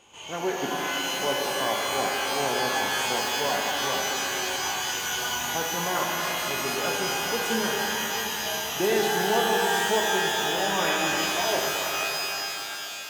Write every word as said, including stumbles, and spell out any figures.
那会，我操，我我我我我我，what's the matter? What's the matter? There's motherfucking flying.